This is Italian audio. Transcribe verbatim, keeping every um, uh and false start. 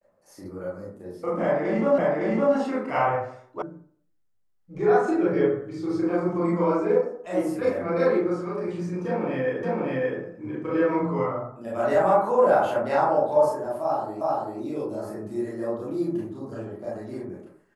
Sicuramente Va sì. bene, li va bene, li vado a cercare. Guarda, grazie perché mi sono segnato un po' di cose Eh e sì, direi che eh. magari la prossima volta che ci sentiamo ne, ne, ne parliamo ancora. Ne parliamo ancora, ci abbiamo cose da fare, fare, io da sentire gli audiolibri, tu da cercare libri.